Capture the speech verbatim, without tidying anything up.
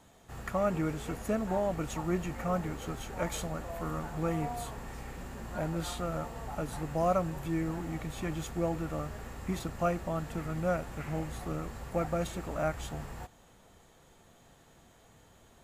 conduit. It's a thin wall, but it's a rigid conduit, so it's excellent for blades. And this, uh, as the bottom view, you can see I just welded a piece of pipe onto the nut that holds the bicycle axle.